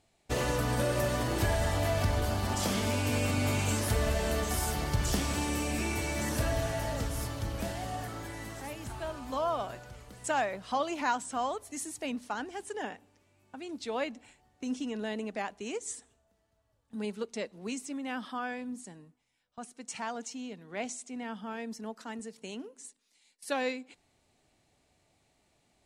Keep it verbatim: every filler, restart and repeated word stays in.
So, Holy Households, this has been fun, hasn't it? I've enjoyed thinking and learning about this. We've looked at wisdom in our homes and hospitality and rest in our homes and all kinds of things. So,